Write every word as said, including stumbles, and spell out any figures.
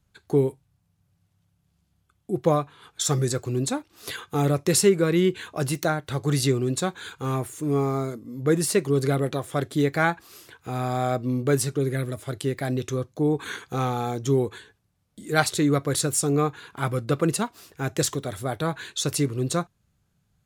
को उपसंयोजक हुनुहुन्छ र त्यसै गरी अजिता ठकुरीजी हुनुहुन्छ वैदेशिक रोजगारबाट फर्किएका वैदेशिक रोजगारबाट फर्किएका नेटवर्कको जो राष्ट्रिय युवा परिषदसँग आबद्ध पनि छ त्यसको तर्फबाट सचिव हुनुहुन्छ।